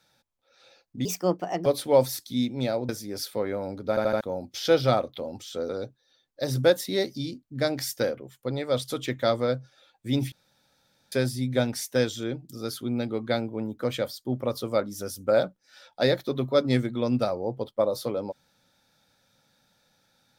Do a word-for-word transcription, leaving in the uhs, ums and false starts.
Biskup Wocławski miał decyzję swoją gdańską przeżartą przez esbecję i gangsterów, ponieważ co ciekawe, w infiltracji gangsterzy ze słynnego gangu Nikosia współpracowali z S B, a jak to dokładnie wyglądało pod parasolem